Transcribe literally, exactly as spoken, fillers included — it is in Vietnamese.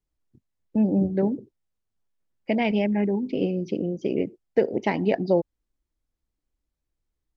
Ừ, ừ, đúng. Cái này thì em nói đúng, chị chị chị tự trải nghiệm rồi.